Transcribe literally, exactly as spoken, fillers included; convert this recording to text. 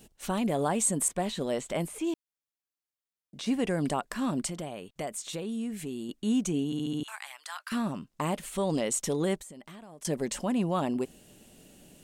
Find a licensed specialist and see Juvederm dot com today. That's J U V E D E R M dot com. Add fullness to lips in adults over twenty-one with